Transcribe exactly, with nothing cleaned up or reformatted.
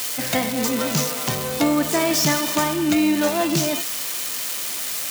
不再伤怀雨落叶。